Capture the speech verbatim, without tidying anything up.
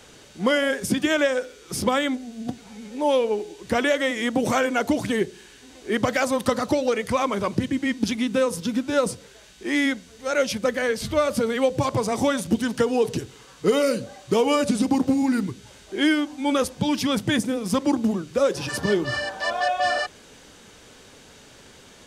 Мы сидели с моим, ну, коллегой и бухали на кухне, и показывают Кока-Колу рекламы, там, пи-пи-пи, джиги-делс, джиги-делс. И, короче, такая ситуация, его папа заходит с бутылкой водки. Эй, давайте забурбулим. И у нас получилась песня «Забурбуль». Давайте сейчас поем.